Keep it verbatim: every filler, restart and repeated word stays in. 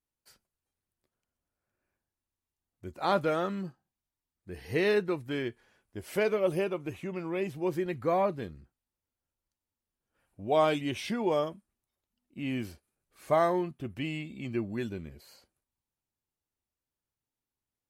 that Adam, the head of the, the federal head of the human race, was in a garden, while Yeshua is found to be in the wilderness.